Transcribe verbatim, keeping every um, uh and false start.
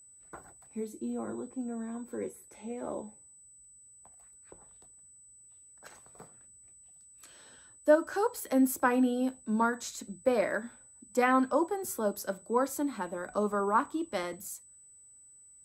Here's Eeyore looking around for his tail. Though Copes and Spiny marched bare down open slopes of gorse and heather, over rocky beds